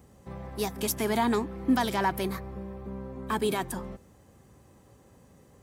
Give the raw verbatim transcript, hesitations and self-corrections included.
Y haz que este verano valga la pena. Avirato.